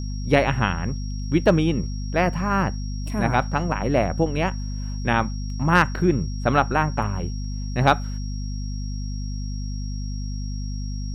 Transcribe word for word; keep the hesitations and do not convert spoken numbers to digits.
ใยอาหารวิตามินแร่ธาตุนะครับทั้งหลายแหล่พวกนี้นะมากขึ้นสำหรับร่างกายนะครับ